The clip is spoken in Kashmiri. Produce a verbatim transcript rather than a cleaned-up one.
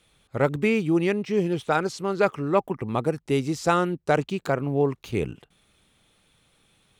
رگبی یونین چھُ ہندوستانَس منٛز اکھ لۄکُٹ مگر تیزی سان ترقی کرن وول کھیل۔